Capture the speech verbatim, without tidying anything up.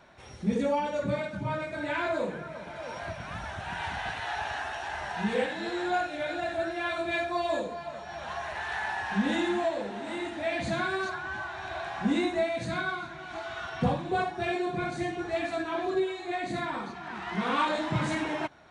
ನಿಜವಾದ ಭಯೋತ್ಪಾದಕರು ಯಾರು? ನೀವೆಲ್ಲ ನೀವೆಲ್ಲ ಧ್ವನಿಯಾಗಬೇಕು. ನೀವು ಈ ದೇಶ ಈ ದೇಶ ತೊಂಬತ್ತೈದು ಪರ್ಸೆಂಟ್ ದೇಶ ನಮ್ಮದು. ಈ ದೇಶ ನಾಲ್ಕು ಪರ್ಸೆಂಟ್